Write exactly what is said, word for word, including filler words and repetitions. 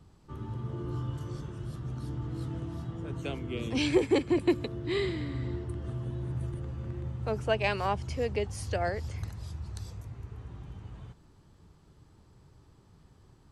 A dumb game. Looks like I'm off to a good start.